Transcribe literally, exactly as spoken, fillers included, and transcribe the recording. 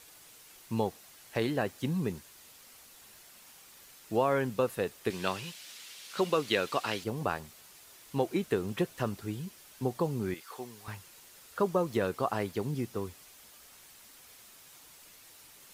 Một, hãy là chính mình. Warren Buffett từng nói, không bao giờ có ai giống bạn. Một ý tưởng rất thâm thúy, một con người khôn ngoan. Không bao giờ có ai giống như tôi.